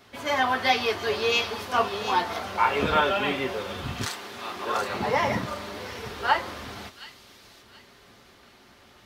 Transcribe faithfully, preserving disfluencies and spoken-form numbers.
से हो जाइए तो ये उसका मुंह आ जाए। इधर लीजिए तो आया आया बस